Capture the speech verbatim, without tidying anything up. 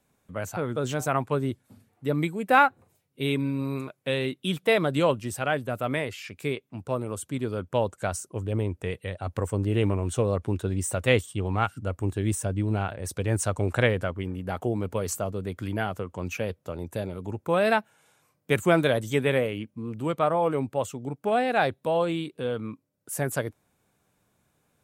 Ci sarà un po' di, di ambiguità. E, eh, il tema di oggi sarà il data mesh, che un po' nello spirito del podcast ovviamente eh, approfondiremo non solo dal punto di vista tecnico ma dal punto di vista di una esperienza concreta, quindi da come poi è stato declinato il concetto all'interno del gruppo ERA. Per cui Andrea ti chiederei due parole un po' sul gruppo ERA e poi ehm, senza che